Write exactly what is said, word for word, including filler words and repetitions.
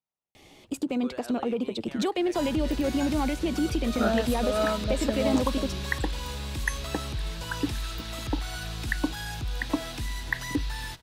इसकी payment customer already कर चुकी थी। जो पेमेंट्स ऑलरेडी हो चुकी होती है मुझे ऑर्डर्स की अजीब सी टेंशन होती है कि यार बस पैसे तो दे रहे हैं हम लोगों की कुछ।